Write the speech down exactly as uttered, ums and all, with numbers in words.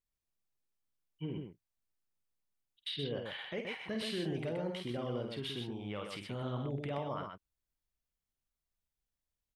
嗯。是，哎，但是你刚刚提到了，就是你有几个目标嘛？